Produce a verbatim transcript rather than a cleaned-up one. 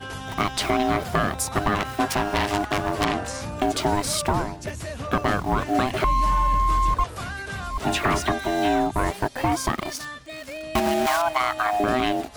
at turning our thoughts about a future level of events into a story about what might happen. We try something new or if we're criticized. And we know that our mind